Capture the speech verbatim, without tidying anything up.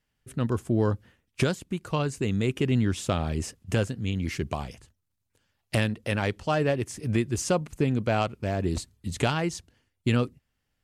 Number four, just because they make it in your size doesn't mean you should buy it. And and I apply that. It's the, the sub thing about that is, is guys, you know,